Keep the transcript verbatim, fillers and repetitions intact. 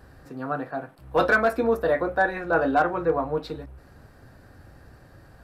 enseñé a manejar. Otra más que me gustaría contar es la del árbol de Guamúchil.